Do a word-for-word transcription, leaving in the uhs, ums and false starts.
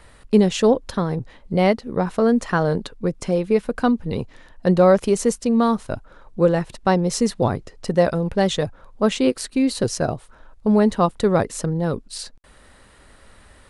In a short time, Ned, Raffle and Talent, with Tavia for company, and Dorothy assisting Martha, were left by Missus White to their own pleasure, while she excused herself and went off to write some notes.